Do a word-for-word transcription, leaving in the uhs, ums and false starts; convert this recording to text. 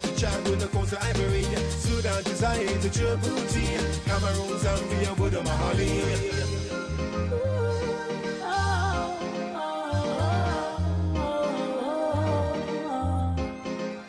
Chad with the coast of Ivory, Sudan to Zaire to Djibouti, Cameroon, Zambia, Buddha, Mali.